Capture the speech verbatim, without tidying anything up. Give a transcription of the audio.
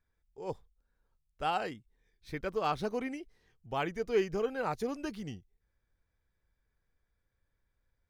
ওঃ তাই, সেটা তো আশা করিনি। বাড়িতে তো এই ধরনের আচরণ দেখিনি।